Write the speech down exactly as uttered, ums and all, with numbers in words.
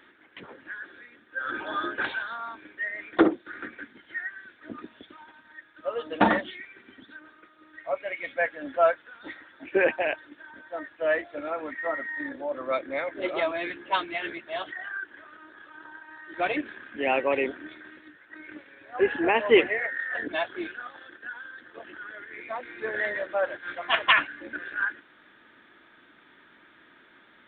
Well, listen, man. I've got to get back in the boat. Some stage, and I we're trying to pull water right now. There you go, Evan. Calm down a bit now. You got him? Yeah, I got him. It's massive. It's massive.